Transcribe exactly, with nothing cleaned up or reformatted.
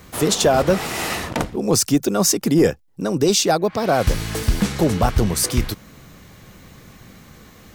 Fechada, o mosquito não se cria. Não deixe água parada. Combata o mosquito